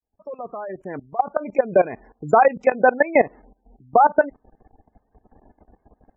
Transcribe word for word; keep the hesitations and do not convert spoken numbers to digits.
तो लताइफ हैं, बातन के अंदर है, जाहिर के अंदर नहीं है। बातन